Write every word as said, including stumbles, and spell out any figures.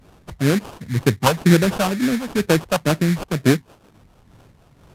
Você pode ser rebaixado, mas você pode escapar sem escapar.